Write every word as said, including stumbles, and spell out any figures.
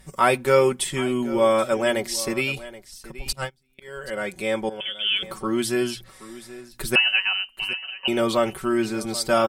I go to uh, Atlantic City a couple times a year, and I gamble on cruises because they have casinos on cruises and stuff.